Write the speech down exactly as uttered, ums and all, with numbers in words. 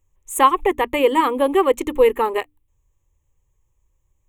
சாப்பிட்ட தட்டையெல்லாம் அங்கங்க வச்சுட்டு போயிருக்காங்க.